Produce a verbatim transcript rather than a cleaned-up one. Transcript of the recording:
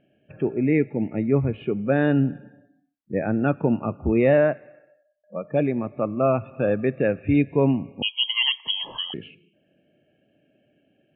إليكم أيها الشبان لأنكم أقوياء وكلمة الله ثابتة فيكم.